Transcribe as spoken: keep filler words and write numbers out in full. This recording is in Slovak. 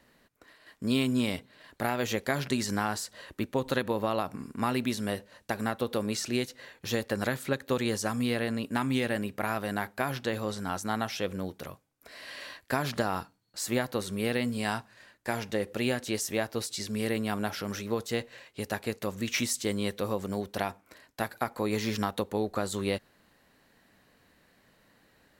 Nie, nie. Práve, že každý z nás by potrebovala, mali by sme tak na toto myslieť, že ten reflektor je zamierený, namierený práve na každého z nás, na naše vnútro. Každá sviatosť zmierenia, každé prijatie sviatosti zmierenia v našom živote je takéto vyčistenie toho vnútra, tak ako Ježiš na to poukazuje.